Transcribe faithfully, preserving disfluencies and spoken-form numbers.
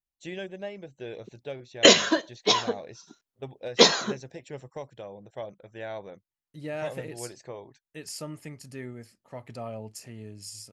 Do you know the name of the of the Dozy album that just came out? It's the, uh, there's a picture of a crocodile on the front of the album. Yeah, I can't remember it's, what it's called. It's something to do with crocodile tears.